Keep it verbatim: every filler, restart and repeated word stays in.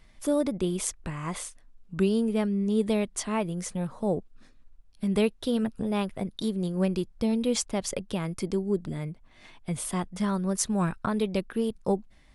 So the days passed, bringing them neither tidings nor hope. And there came at length an evening when they turned their steps again to the woodland, and sat down once more under the great oak